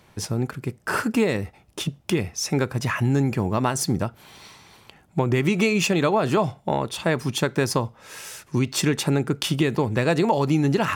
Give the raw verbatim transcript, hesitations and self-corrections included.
에서는 그렇게 크게 깊게 생각하지 않는 경우가 많습니다. 뭐 내비게이션이라고 하죠. 어, 차에 부착돼서 위치를 찾는 그 기계도 내가 지금 어디 있는지를